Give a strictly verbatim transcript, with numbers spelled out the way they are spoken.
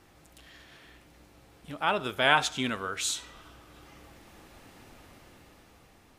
You know, out of the vast universe,